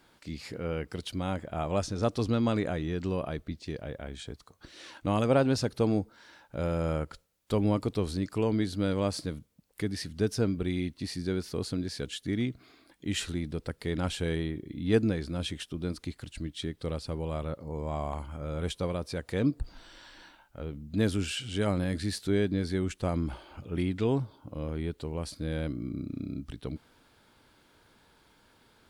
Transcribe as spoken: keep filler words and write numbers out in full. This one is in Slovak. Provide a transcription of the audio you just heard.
krčmách a vlastne za to sme mali aj jedlo, aj pitie, aj, aj všetko. No ale vráťme sa k tomu, k tomu, ako to vzniklo. My sme vlastne kedysi v decembri devätnásťstoosemdesiatštyri išli do takej našej, jednej z našich študentských krčmičiek, ktorá sa volá reštaurácia Camp. Dnes už žiaľ neexistuje, dnes je už tam Lidl, je to vlastne pri tom